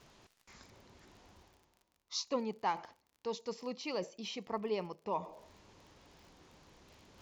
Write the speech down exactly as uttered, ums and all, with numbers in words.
что не так то что случилось ищи проблему то